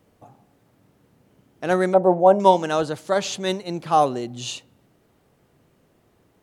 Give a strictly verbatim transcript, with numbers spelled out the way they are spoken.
And I remember one moment, I was a freshman in college,